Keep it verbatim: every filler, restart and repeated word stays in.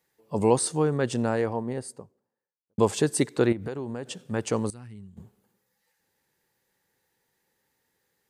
vlož svoj meč na jeho miesto. Bo všetci, ktorí berú meč, mečom zahynú.